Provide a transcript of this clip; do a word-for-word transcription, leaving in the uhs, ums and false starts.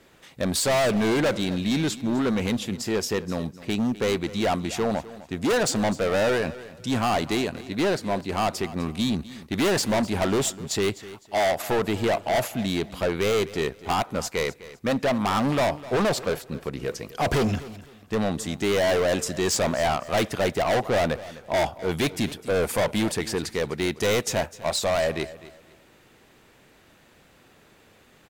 jamen så nøler de en lille smule med hensyn til at sætte nogle penge bag ved de ambitioner. Det virker som om Bavarian, de har idéerne, det virker som om de har teknologien, det virker som om de har lysten til at få det her offentlige, private partnerskab, men der mangler underskriften på de her ting. Og pengene. Det må man sige, det er jo altid det, som er rigtig, rigtig afgørende og vigtigt for biotech-selskaber. Det er data, og så er det